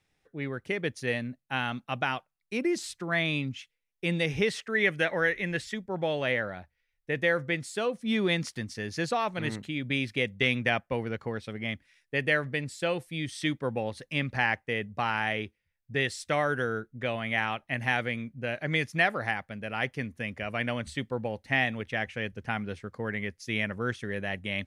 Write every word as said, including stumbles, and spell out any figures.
we were kibitzing um, about, it is strange in the history of the, or in the Super Bowl era, that there have been so few instances, as often mm. as Q Bs get dinged up over the course of a game, that there have been so few Super Bowls impacted by this starter going out and having the, I mean, it's never happened that I can think of. I know in Super Bowl ten, which actually at the time of this recording, it's the anniversary of that game,